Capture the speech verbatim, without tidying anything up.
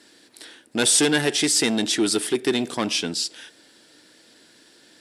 No sooner had she sinned than she was afflicted in conscience.